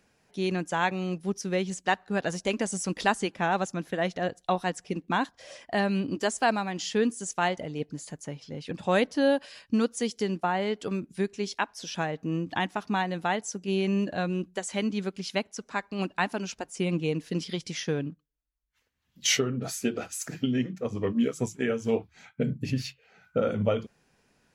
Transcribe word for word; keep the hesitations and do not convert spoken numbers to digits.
gehen und sagen, wozu welches Blatt gehört. Also ich denke, das ist so ein Klassiker, was man vielleicht auch als Kind macht. Ähm, das war immer mein schönstes Walderlebnis tatsächlich. Und heute nutze ich den Wald, um wirklich abzuschalten, einfach mal in den Wald zu gehen, ähm, das Handy wirklich wegzupacken und einfach nur spazieren gehen, finde ich richtig schön. Schön, dass dir das gelingt. Also bei mir ist das eher so, wenn ich äh, im Wald